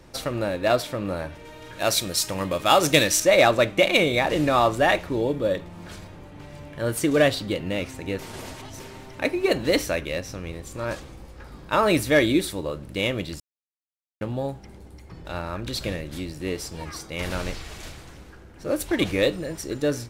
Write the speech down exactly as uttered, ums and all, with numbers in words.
That's from the that was from the that was from the storm buff. I was gonna say, I was like, dang, I didn't know I was that cool, but now let's see what I should get next. I guess I could get this, I guess. I mean, it's not, I don't think it's very useful though. The damage is minimal. Uh, I'm just gonna use this and then stand on it. So that's pretty good. That's, it does